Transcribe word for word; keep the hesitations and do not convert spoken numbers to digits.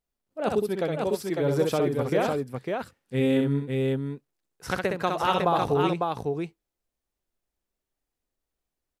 אולי חוץ מקניקובסקי, ועל זה אפשר להתווכח. שחקתם קו ארבע אחורי.